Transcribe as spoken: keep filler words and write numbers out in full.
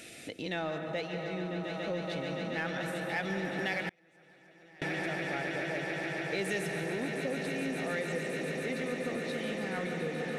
you know, that you do coaching. Now, I'm, I'm not going to talk about it, but like, is this group coaching or is it individual coaching? How are you doing that?